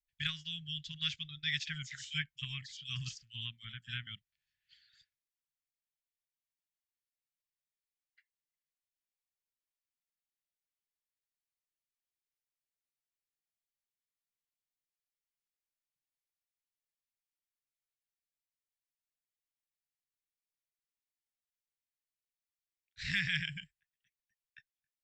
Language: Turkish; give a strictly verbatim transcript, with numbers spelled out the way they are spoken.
Biraz da o monotonlaşmanın önüne geçebilir. Çünkü sürekli davar üstüne alırsın falan böyle, bilemiyorum.